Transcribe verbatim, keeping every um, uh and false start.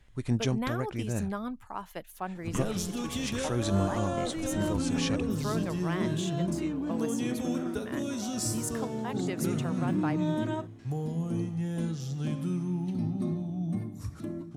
We can but jump directly there. But now these non-profit fundraising She frozen my arms with convulsive shuddering. Throwing a wrench into O S U's recruitment. These collectives, which are run by